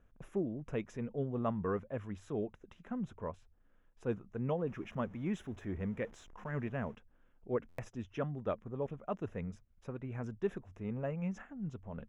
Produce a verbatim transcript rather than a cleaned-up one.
A fool takes in all the lumber of every sort that he comes across, so that the knowledge which might be useful to him gets crowded out, or at best is jumbled up with a lot of other things, so that he has a difficulty in laying his hands upon it.